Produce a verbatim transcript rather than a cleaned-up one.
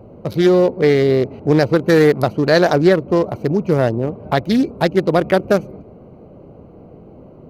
Ha sido eh, una suerte de basural abierto hace muchos años. Aquí hay que tomar cartas